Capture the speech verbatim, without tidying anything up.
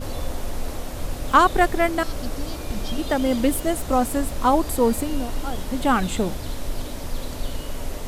આ પ્રકરણના ઇતિહાસ પછી તમે બિઝનેસ પ્રોસેસ આઉટસોર્સિંગનો અર્થ જાણશો.